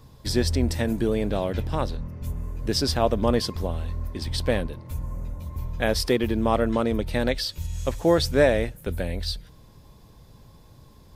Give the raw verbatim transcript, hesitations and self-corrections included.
existing ten billion dollar deposit. This is how the money supply is expanded. As stated in modern money mechanics, of course they, the banks,